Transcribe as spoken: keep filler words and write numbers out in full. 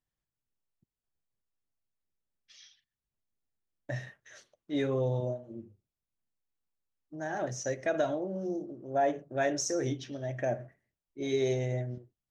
E o Não, isso aí cada um vai, vai no seu ritmo, né, cara? E